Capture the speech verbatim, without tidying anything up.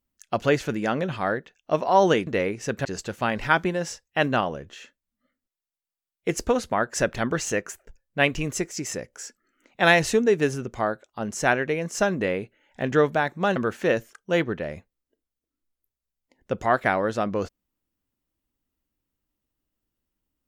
a place for the young in heart of all ages day, September, to find happiness and knowledge. It's postmarked September sixth, nineteen sixty-six, and I assume they visited the park on Saturday and Sunday and drove back Monday, November fifth, Labor Day. The park hours on both